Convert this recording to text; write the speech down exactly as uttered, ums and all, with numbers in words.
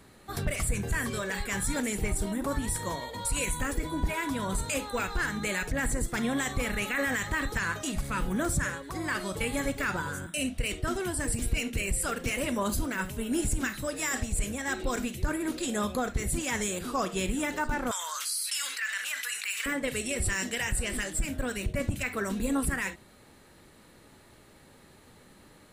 Presentando las canciones de su nuevo disco. Si estás de cumpleaños, Ecuapan de la Plaza Española te regala la tarta y fabulosa la botella de cava. Entre todos los asistentes sortearemos una finísima joya diseñada por Victorio Luquino, cortesía de Joyería Caparrós. Y un tratamiento integral de belleza gracias al Centro de Estética Colombiano Zaragoza.